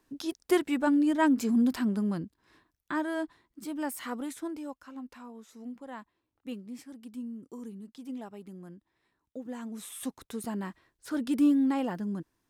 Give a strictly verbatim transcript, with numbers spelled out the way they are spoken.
गिदिर बिबांनि रां दिहुन्नो थांदोंमोन आरो जेब्ला साब्रै सन्देह खालामथाव सुबुंफोरा बेंकनि सोरगिदिं ओरैनो गिदिंलाबायदोंमोन, अब्ला आं उसु खुथु जाना सोरगिदिं नायलादोंमोन।